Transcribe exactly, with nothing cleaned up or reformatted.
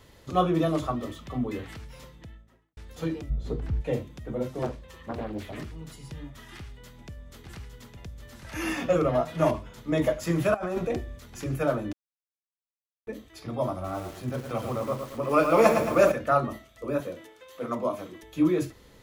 No viviría en los Hamptons con Buller. Soy, soy... ¿Qué? ¿Te parezco más grandeza, no? Muchísimo. Es broma. No, me ca... sinceramente, sinceramente. Es que no puedo matar a nadie, sinceramente, te lo juro. Bueno, lo voy a hacer, lo voy a hacer, calma, lo voy a hacer. Pero no puedo hacerlo. Kiwi es